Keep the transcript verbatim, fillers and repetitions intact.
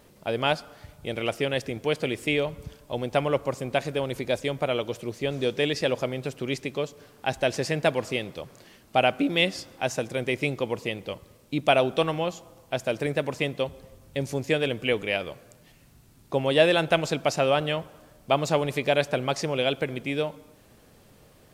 Además, y en relación a este impuesto, el I C I O, aumentamos los porcentajes de bonificación para la construcción de hoteles y alojamientos turísticos hasta el sesenta por ciento, para pymes hasta el treinta y cinco por ciento y para autónomos hasta el treinta por ciento en función del empleo creado. Como ya adelantamos el pasado año, vamos a bonificar hasta el máximo legal permitido